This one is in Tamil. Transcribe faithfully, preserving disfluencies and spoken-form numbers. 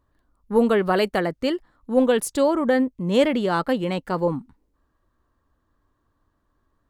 உங்கள் வலைத்தளத்தில் உங்கள் ஸ்டோருடன் நேரடியாக இணைக்கவும்.